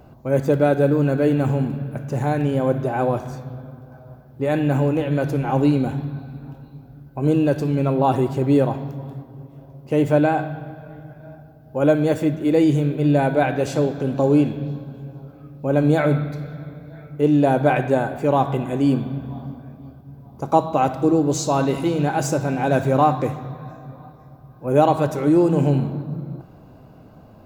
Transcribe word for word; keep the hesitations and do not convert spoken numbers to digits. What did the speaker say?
ويتبادلون بينهم التهاني والدعوات، لأنه نعمة عظيمة ومنة من الله كبيرة، كيف لا؟ ولم يفد إليهم إلا بعد شوق طويل، ولم يعد إلا بعد فراق أليم. تقطعت قلوب الصالحين أسفا على فراقه، وذرفت عيونهم